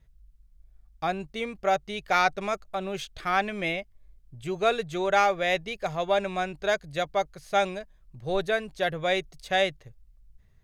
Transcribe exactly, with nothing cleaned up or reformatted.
अन्तिम प्रतीकात्मक अनुष्ठानमे, जुगल जोड़ा वैदिक हवन मन्त्रक जपक सङ्ग भोजन चढ़बैत छथि।